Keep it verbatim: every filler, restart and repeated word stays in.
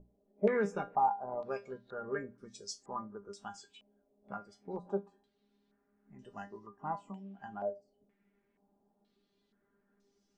Here is the uh, Wakelet uh, link which is flowing with this message. So I'll just post it into my Google Classroom, and I'll